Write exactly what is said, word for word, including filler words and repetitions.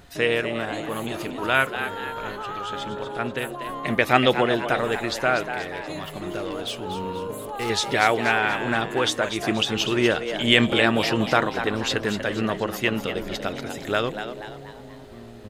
Hacer una economía circular, para nosotros es importante, empezando por el tarro de cristal, que como has comentado es, un, es ya una, una apuesta que hicimos en su día y empleamos un tarro que tiene un setenta y uno por ciento de cristal reciclado.